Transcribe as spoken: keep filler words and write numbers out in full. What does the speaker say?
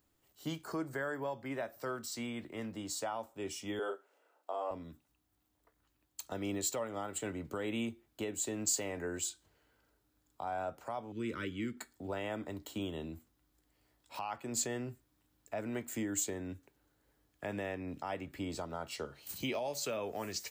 he could very well be that third seed in the South this year. Um, I mean, his starting lineup is going to be Brady, Gibson, Sanders, uh, probably Ayuk, Lamb, and Keenan, Hawkinson, Evan McPherson, and then I D Ps, I'm not sure. He also, on his